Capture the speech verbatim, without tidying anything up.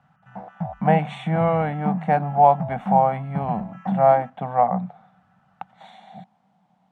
Make sure you can walk before you try to run.